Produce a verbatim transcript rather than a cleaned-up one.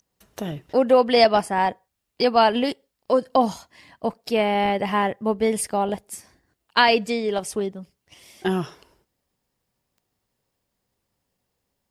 Typ. Och då blir jag bara så här, jag bara, och, oh, och eh, det här mobilskalet. Ideal of Sweden. Ja.